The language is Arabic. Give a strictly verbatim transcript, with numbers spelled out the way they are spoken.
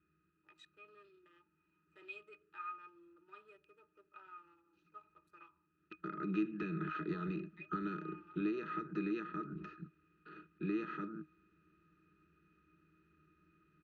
اشكال الفنادق على الميه كده بتبقى تحفه بصراحه. جدا ح- يعني انا ليا حد ليا حد ليا حد